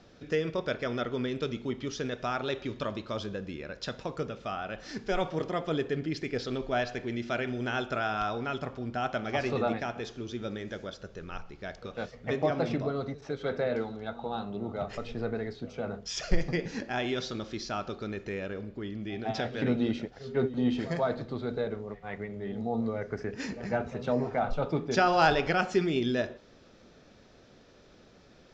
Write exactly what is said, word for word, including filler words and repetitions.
tempo perché è un argomento di cui più se ne parla e più trovi cose da dire, c'è poco da fare, però purtroppo le tempistiche sono queste, quindi faremo un'altra un'altra puntata magari dedicata esclusivamente a questa tematica, ecco. Certo. E portaci buone notizie su Ethereum, mi raccomando Luca, facci sapere che succede. Sì, eh, io sono fissato con Ethereum, quindi non eh, c'è per lo dici, lo dici, qua è tutto su Ethereum ormai, quindi il mondo è così. Grazie, ciao Luca, ciao a tutti. Ciao Ale, grazie mille.